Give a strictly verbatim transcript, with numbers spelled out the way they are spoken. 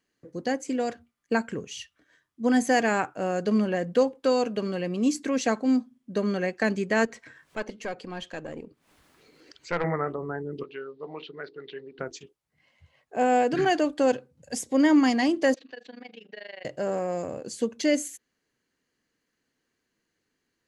deputaților la Cluj. Bună seara, domnule doctor, domnule ministru și acum domnule candidat Patriciu Achimaș-Cadariu. Să rămână, doamna Nedoge. Vă mulțumesc pentru invitație. Domnule doctor, spuneam mai înainte, sunteți un medic de uh, succes.